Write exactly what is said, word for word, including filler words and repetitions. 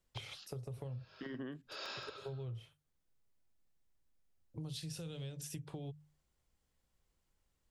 de certa forma. Uhum. Valores. Mas sinceramente, tipo,